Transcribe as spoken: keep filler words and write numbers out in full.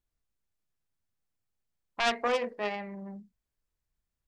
Ai, pois é.